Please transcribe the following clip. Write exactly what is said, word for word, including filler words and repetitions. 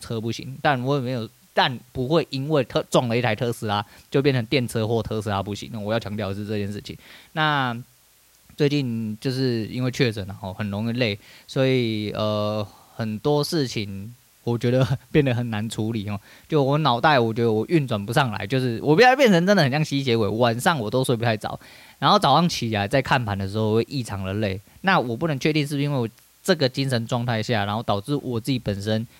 车不行，但我也没有，但不会因为特撞了一台特斯拉就变成电车或特斯拉不行。我要强调的是这件事情。那最近就是因为确诊，然后很容易累，所以呃很多事情我觉得变得很难处理哦。就我脑袋，我觉得我运转不上来，就是我变变成真的很像吸血鬼，晚上我都睡不太着，然后早上起来在看盘的时候会异常的累。那我不能确定是不是因为我这个精神状态下，然后导致我自己本身